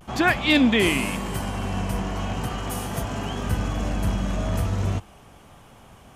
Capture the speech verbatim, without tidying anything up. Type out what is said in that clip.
to Indy.